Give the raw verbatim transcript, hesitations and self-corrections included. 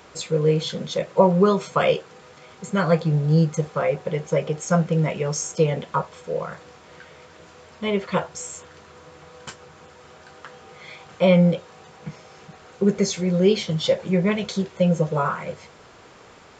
this relationship, or will fight. It's not like you need to fight, but it's like it's something that you'll stand up for. Knight of Cups. And with this relationship, you're going to keep things alive.